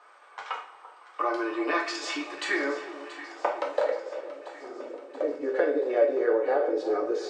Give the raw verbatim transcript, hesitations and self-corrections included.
What I'm going to do next is heat the tube. You're kind of getting the idea here what happens now. This